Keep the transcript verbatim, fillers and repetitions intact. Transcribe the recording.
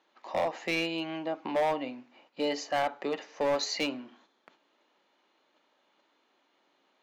Coffee in the morning is a beautiful thing.